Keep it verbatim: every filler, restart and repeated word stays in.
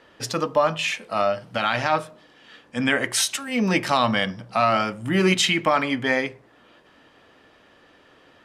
To the bunch uh, that I have, and they're extremely common, uh, really cheap on eBay.